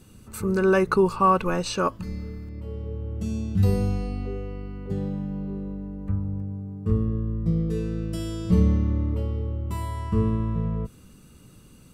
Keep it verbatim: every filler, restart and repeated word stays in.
from the local hardware shop.